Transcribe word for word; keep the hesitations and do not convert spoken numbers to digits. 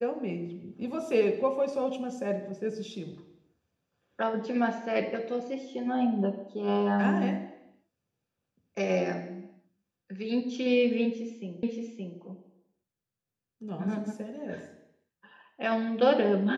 É o mesmo. E você, qual foi a sua última série que você assistiu? A última série que eu tô assistindo ainda, que é... Ah, é? É... vinte e vinte e cinco. vinte e cinco. Nossa, que série é essa? É um dorama.